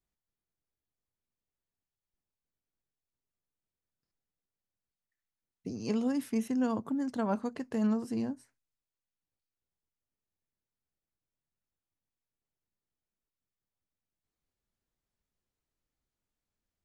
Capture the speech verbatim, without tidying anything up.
Y es lo difícil luego con el trabajo que te den los días.